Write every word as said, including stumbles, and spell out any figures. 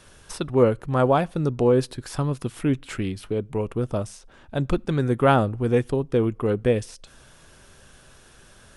At work, my wife and the boys took some of the fruit trees we had brought with us and put them in the ground where they thought they would grow best.